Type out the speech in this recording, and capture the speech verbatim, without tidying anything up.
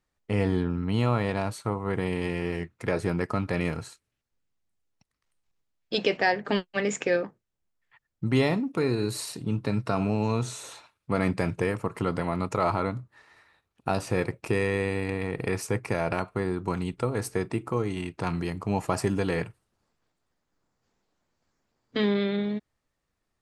El mío era sobre creación de contenidos. ¿Y qué tal? ¿Cómo les quedó? Bien, pues intentamos, bueno, intenté porque los demás no trabajaron, hacer que este quedara pues bonito, estético y también como fácil de leer.